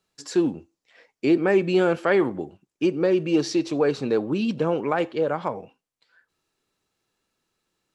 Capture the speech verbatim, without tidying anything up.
too. It may be unfavorable. It may be a situation that we don't like at all.